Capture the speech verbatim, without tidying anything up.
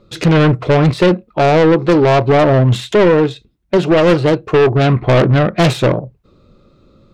can earn points at all of the Loblaw-owned stores, as well as at program partner Esso.